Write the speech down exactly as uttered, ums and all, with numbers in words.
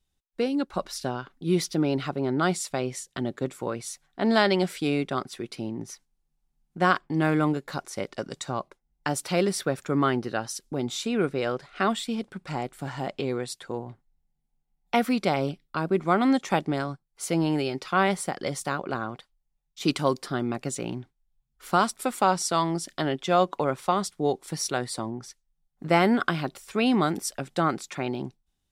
Being a pop star used to mean having a nice face and a good voice and learning a few dance routines. That no longer cuts it at the top, as Taylor Swift reminded us when she revealed how she had prepared for her Eras tour. Every day, I would run on the treadmill, singing the entire setlist out loud, she told Time magazine. Fast for fast songs and a jog or a fast walk for slow songs. Then I had three months of dance training,